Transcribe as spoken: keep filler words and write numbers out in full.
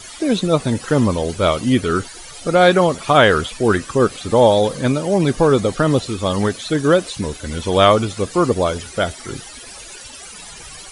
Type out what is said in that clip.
There's nothing criminal about either, but I don't hire sporty clerks at all, and the only part of the premises on which cigarette smoking is allowed is the fertilizer factory.